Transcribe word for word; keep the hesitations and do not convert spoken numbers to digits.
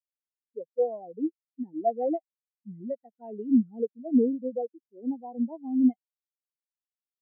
எப்பாடி நல்ல வேலை. நல்ல தக்காளி நாலு கிலோ நூறு ரூபாய்க்கு போன வாரம் தான் வாங்கினேன்.